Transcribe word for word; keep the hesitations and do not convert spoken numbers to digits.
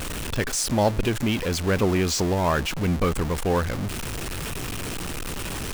take a small bit of meat as readily as a large when both are before him.